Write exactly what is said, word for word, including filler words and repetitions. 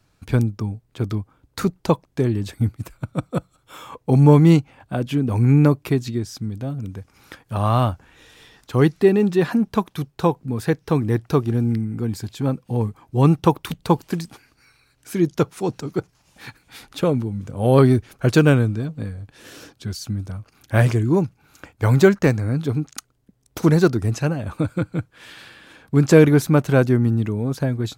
남편도 저도 투턱될 예정입니다. 온몸이 아주 넉넉해지겠습니다. 그런데 아 저희 때는 이제 한 턱, 두 턱, 뭐 세 턱, 네 턱 이런 건 있었지만 어 원턱, 투턱, 쓰리, 쓰리턱, 포턱은 처음 봅니다. 어 이게 발전하는데요. 네, 좋습니다. 아 그리고 명절 때는 좀 푸근해져도 괜찮아요. 문자 그리고 스마트 라디오 미니로 사용과